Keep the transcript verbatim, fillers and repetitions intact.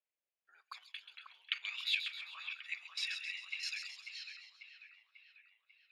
Le canton de Montoire-sur-Loire est conservé et s'agrandit.